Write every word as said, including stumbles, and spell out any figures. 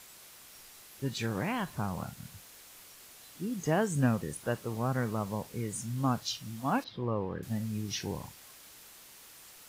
The giraffe, however, he does notice that the water level is much, much lower than usual.